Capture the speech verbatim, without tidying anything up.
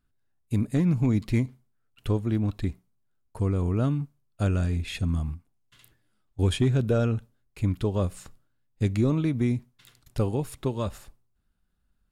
אם אין הוא איתי, טוב לי מותי, כל העולם עליי שמם. ראשי הדל כמטורף, הגיון ליבי, טרוף טורף.